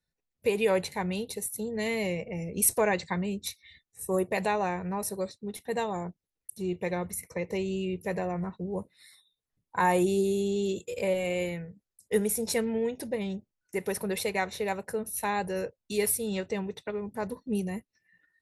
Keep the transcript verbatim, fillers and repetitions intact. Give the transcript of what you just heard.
periodicamente, assim, né? é, esporadicamente, foi pedalar. Nossa, eu gosto muito de pedalar, de pegar uma bicicleta e pedalar na rua. Aí é, eu me sentia muito bem. Depois, quando eu chegava, chegava cansada. E assim, eu tenho muito problema para dormir, né?